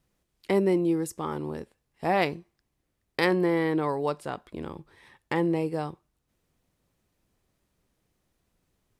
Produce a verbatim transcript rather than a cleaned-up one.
And then you respond with, hey, and then, or what's up, you know, and they go,